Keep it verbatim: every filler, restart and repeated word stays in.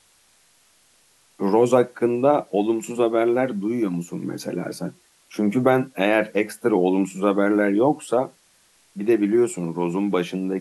Rose hakkında olumsuz haberler duyuyor musun mesela sen? Çünkü ben eğer ekstra olumsuz haberler yoksa, bir de biliyorsun Rose'un başındaki